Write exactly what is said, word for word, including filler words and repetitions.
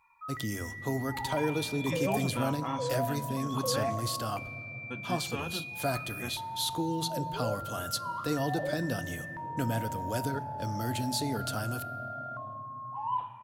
Like you, who work tirelessly to keep things running, everything would suddenly stop. Hospitals, factories, schools, and power plants, they all depend on you, no matter the weather, emergency, or time of